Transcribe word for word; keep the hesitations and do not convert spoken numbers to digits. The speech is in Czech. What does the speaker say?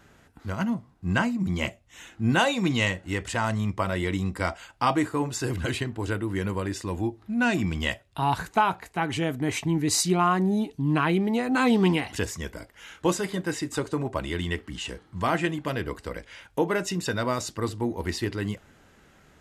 No ano, najmě. Najmě je přáním pana Jelínka, abychom se v našem pořadu věnovali slovu najmě. Ach tak, takže v dnešním vysílání najmě, najmě. Přesně tak. Poslechněte si, co k tomu pan Jelínek píše. Vážený pane doktore, obracím se na vás s prosbou o vysvětlení.